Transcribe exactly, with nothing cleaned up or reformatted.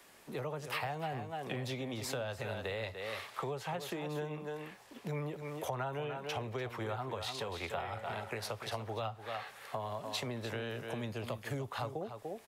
여러 가지 다양한, 다양한 움직임이 있어야 되는데 그것을 할 수 있는 능력, 권한을 정부에 부여한 것이죠, 우리가. 그래서 그 정부가 어, 시민들을, 국민들을 더 교육하고